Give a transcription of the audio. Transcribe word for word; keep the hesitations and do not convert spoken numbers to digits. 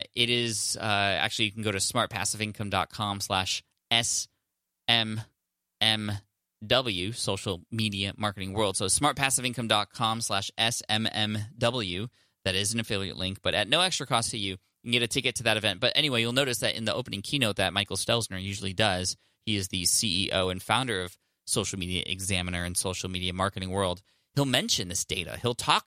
it is uh, actually you can go to smartpassiveincome.com slash S M M W, social media marketing world. So smartpassiveincome.com slash S M M W. That is an affiliate link, but at no extra cost to you, you can get a ticket to that event. But anyway, you'll notice that in the opening keynote that Michael Stelzner usually does, he is the C E O and founder of Social Media Examiner and Social Media Marketing World. He'll mention this data. He'll talk